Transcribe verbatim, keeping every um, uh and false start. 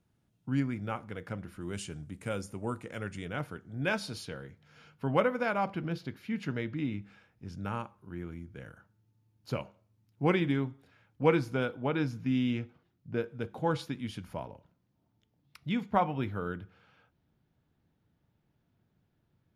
really not going to come to fruition, because the work, energy, and effort necessary for whatever that optimistic future may be is not really there. So what do you do? What is the what is the the the course that you should follow? You've probably heard